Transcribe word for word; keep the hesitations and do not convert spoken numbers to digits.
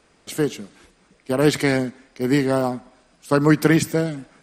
Desfecho. ¿Queréis que, que diga, estoy muy triste?